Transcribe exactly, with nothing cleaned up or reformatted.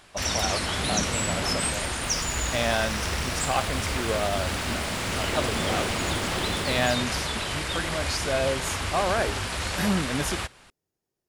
a cloud uh, came out of something, and he's talking to uh, another cloud, and he pretty much says, all right, and this is